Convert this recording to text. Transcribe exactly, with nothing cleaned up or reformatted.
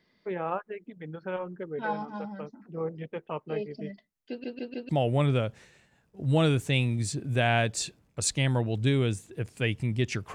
तो याद है कि बिंदुसारा उनके बेटे हाँ का नाम हाँ हाँ था, हाँ, जो जिसने स्थापना की एक थी। मिनट, क्योंकि क्योंकि Well, one of the one of the things that a scammer will do is if they can get your